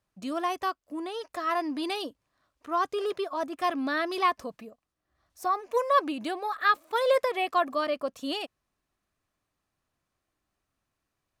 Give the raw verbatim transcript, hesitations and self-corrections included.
ड्योलाई त कुनै कारणबिनै प्रतिलिपि अधिकार मामिला थोपियो। सम्पूर्ण भिडियो म आफैले त रेकर्ड गरेको थिएँ।